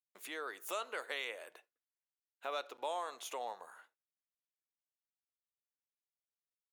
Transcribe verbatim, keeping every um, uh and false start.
Fury, Thunderhead. How about the Barnstormer?